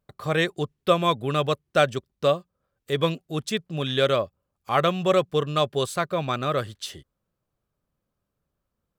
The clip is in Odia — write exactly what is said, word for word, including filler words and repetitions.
ପାଖରେ ଉତ୍ତମ ଗୁଣବତ୍ତାଯୁକ୍ତ ଏବଂ ଉଚିତ ମୂଲ୍ୟର ଆଡ଼ମ୍ବରପୂର୍ଣ୍ଣ ପୋଷାକମାନ ରହିଛି ।